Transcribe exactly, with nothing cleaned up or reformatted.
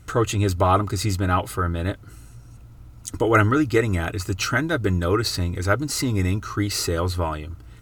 approaching his bottom because he's been out for a minute. But what I'm really getting at is the trend I've been noticing is I've been seeing an increased sales volume.